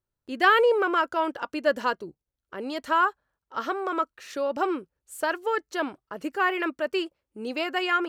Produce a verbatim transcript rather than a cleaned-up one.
इदानीं मम अकौण्ट् अपिदधातु, अन्यथा अहं मम क्षोभं सर्वोच्चं अधिकारिणं प्रति निवेदयामि।